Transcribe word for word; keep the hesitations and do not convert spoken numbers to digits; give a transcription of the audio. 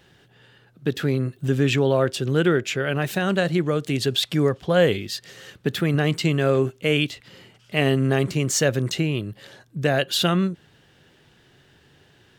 between the visual arts and literature. And I found out he wrote these obscure plays between nineteen oh eight and nineteen seventeen that some